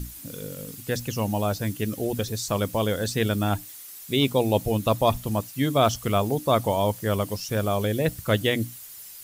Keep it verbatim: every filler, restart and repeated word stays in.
keskisuomalaisenkin uutisissa oli paljon esillä nämä viikonlopun tapahtumat Jyväskylän Lutako-aukiolla, kun siellä oli letkajenk